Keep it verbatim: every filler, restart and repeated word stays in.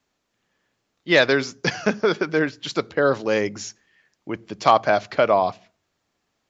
Yeah, there's there's just a pair of legs with the top half cut off.